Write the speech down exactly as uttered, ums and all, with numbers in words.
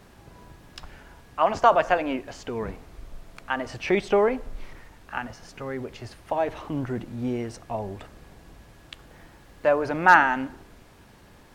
I want to start by telling you a story, and it's a true story, and it's a story which is five hundred years old. There was a man